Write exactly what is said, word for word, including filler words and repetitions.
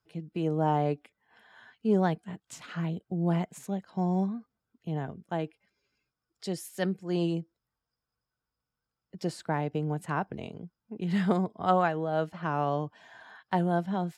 could be like, you like that tight, wet, slick hole? You know, like just simply describing what's happening. You know, oh, I love how, I love how